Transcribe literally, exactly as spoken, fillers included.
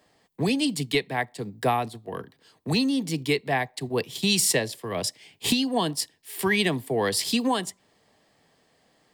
We need to get back to God's word. We need to get back to what he says for us. He wants freedom for us. He wants